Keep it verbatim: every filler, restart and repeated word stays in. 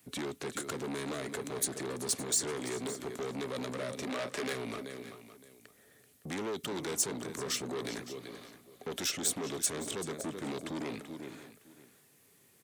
tek kada me je majka podsjetila da smo je sreli jednog popodneva na vratima Ateneuma. Bilo je to u decembru prošle godine. Otišli smo do centra da kupimo turun.